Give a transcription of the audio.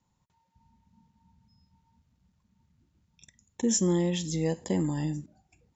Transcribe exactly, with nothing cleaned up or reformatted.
ты знаешь девятое мая